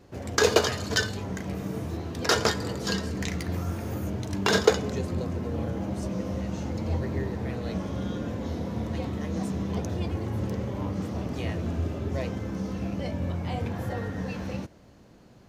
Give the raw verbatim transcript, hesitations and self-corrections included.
Just look at the water and see the fish. Over here, you're kind of like, I, I, I can't even see the water. Yeah, right. The, and so we think.